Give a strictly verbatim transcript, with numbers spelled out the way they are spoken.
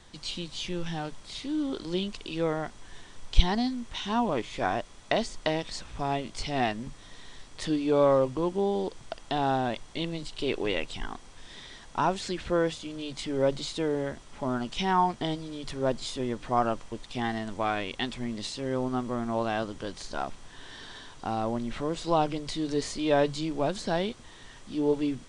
teach you how to link your Canon PowerShot S X five ten to your Google uh, Image Gateway account. Obviously, first you need to register for an account, and you need to register your product with Canon by entering the serial number and all that other good stuff. Uh, when you first log into the C I G website, you will be